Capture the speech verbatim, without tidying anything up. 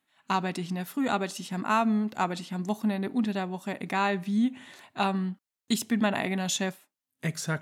Arbeite ich in der Früh, arbeite ich am Abend, arbeite ich am Wochenende, unter der Woche, egal wie. Ähm, ich bin mein eigener Chef. Exakt.